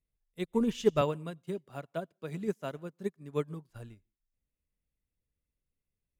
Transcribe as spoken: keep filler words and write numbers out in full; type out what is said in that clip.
एकोणीसशे बावन्न मध्ये भारतात पहिली सार्वत्रिक निवडणूक झाली.